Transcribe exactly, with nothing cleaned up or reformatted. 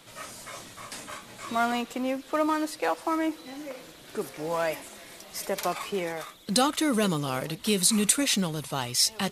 Marlene, can you put him on the scale for me? Good boy. Step up here. Doctor Remillard gives nutritional advice at